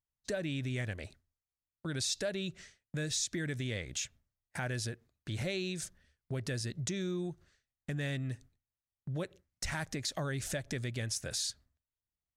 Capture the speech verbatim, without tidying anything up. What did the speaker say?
study the enemy. We're going to study the spirit of the age. How does it behave? What does it do? And then what tactics are effective against this?